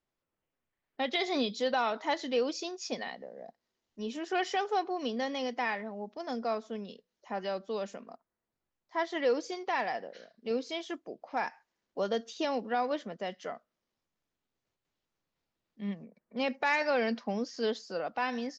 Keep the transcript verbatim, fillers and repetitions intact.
那这是你知道他是流星起来的人。你是说身份不明的那个大人？我不能告诉你他要做什么。他是流星带来的人，流星是捕快。我的天，我不知道为什么在这儿。嗯，那八个人同时死了，八名